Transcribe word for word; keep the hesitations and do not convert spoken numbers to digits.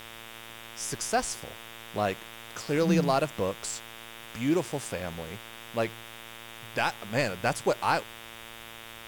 successful. Like, clearly mm-hmm. a lot of books, beautiful family. Like, that, man, that's what I,